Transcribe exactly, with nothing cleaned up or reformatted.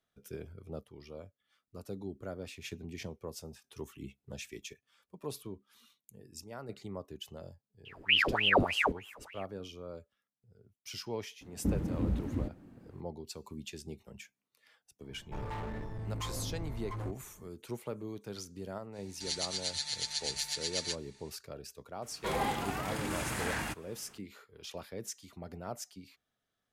w naturze, dlatego uprawia się siedemdziesiąt procent trufli na świecie. Po prostu zmiany klimatyczne, niszczenie lasów sprawia, że w przyszłości niestety, ale trufle mogą całkowicie zniknąć z powierzchni ziemi. Na przestrzeni wieków trufle były też zbierane i zjadane w Polsce. Jadła je polska arystokracja, bywały na stołach królewskich, szlacheckich, magnackich.